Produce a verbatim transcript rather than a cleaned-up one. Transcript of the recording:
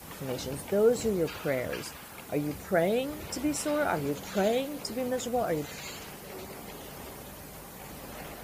affirmations. Those are your prayers. Are you praying to be sore? Are you praying to be miserable? Are you